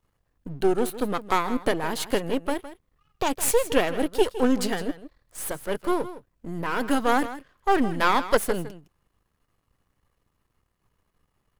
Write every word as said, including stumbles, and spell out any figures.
درست مقام تلاش کرنے پر ٹیکسی ڈرائیور کی الجھن سفر کو ناگوار اور ناپسند